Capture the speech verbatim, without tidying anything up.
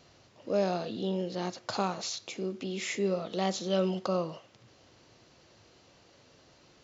Well, in that case, to be sure, let them go.